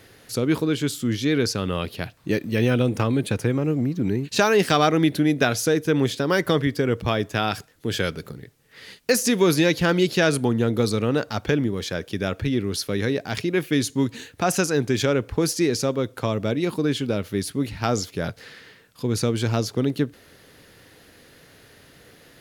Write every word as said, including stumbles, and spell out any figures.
حسابی خودش رو سوژه رسانه‌ها کرد. یعنی الان تمام چت‌های منو میدونه. شرح این خبر رو میتونید در سایت مجتمع کامپیوتر پایتخت مشاهده کنید. استیو وزنیاک هم یکی از بنیانگذاران اپل میباشد که در پی رسوایی‌های اخیر فیسبوک پس از انتشار پستی حساب کاربری خودش رو در فیسبوک حذف کرد. خب حسابش رو حذف کنه که